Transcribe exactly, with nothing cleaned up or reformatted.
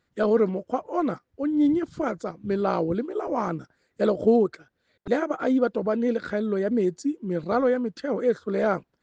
ya hore mokgwa ona o nyenyefatsa melao le melawana ya lekgotla le ha baahi ba tobane le kgaello ya metsi, meralo ya metheo e hlolehang